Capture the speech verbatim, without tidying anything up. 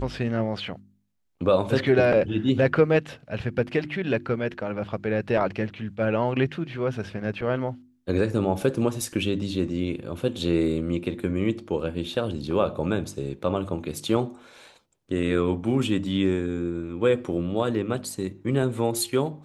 pense que c'est une invention. Bah, en Parce fait, que c'est ce que la, j'ai dit. la comète, elle fait pas de calcul, la comète, quand elle va frapper la Terre, elle calcule pas l'angle et tout, tu vois, ça se fait naturellement. Exactement. En fait, moi, c'est ce que j'ai dit. J'ai dit, en fait, j'ai mis quelques minutes pour réfléchir. J'ai dit, ouais, quand même, c'est pas mal comme question. Et au bout, j'ai dit, euh, ouais, pour moi, les maths, c'est une invention